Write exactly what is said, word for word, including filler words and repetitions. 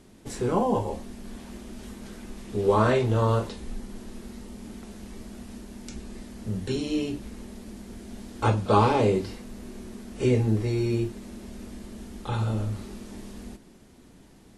at all. Why not be, abide in the uh,